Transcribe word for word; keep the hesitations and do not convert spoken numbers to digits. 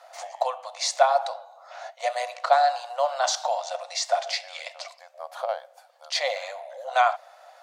Fu un colpo di Stato. Gli americani non nascosero di starci dietro. C'è una